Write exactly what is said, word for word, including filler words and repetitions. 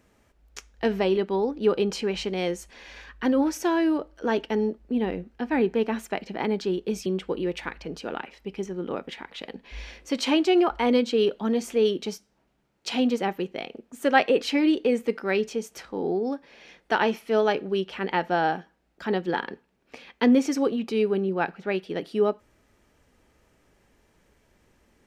available your intuition is. And also, like, and you know, a very big aspect of energy is what you attract into your life because of the law of attraction. So changing your energy honestly just changes everything. So like, it truly is the greatest tool that I feel like we can ever kind of learn. And this is what you do when you work with Reiki. Like, you are